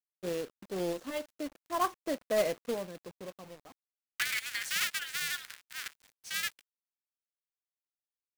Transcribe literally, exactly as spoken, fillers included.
그 또 살 살았을 때 에프 원을 또 보러 가볼까?